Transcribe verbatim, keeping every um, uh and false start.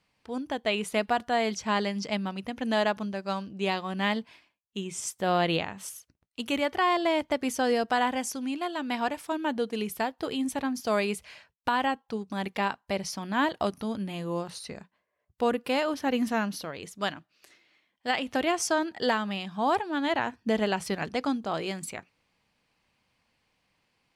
Apúntate y sé parte del challenge en mamitaemprendedora.com diagonal historias. Y quería traerle este episodio para resumirles las mejores formas de utilizar tu Instagram Stories para tu marca personal o tu negocio. ¿Por qué usar Instagram Stories? Bueno, las historias son la mejor manera de relacionarte con tu audiencia.